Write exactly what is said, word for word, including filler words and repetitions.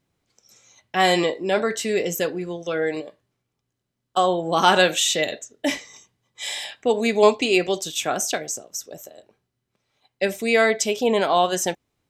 And number two is that we will learn a lot of shit, but we won't be able to trust ourselves with it. If we are taking in all this information,